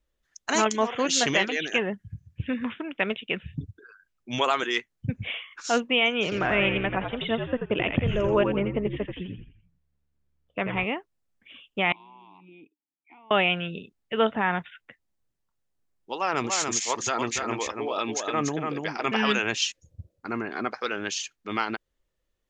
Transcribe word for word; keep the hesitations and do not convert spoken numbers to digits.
انا هو هكتب المفروض ورقه ما شمال تعملش يعني. كده. المفروض ما تعملش كده. امال اعمل ايه؟ قصدي يعني ما يعني ما تعشمش نفسك في الاكل اللي هو اللي انت نفسك فيه. فاهم حاجه؟ يعني اه اه يعني اضغط على نفسك. والله انا مش مش حوار ده، انا مش انا ب- هو المشكله ان هم انا بحاول امم انشف. انا انا بحاول انشف بمعنى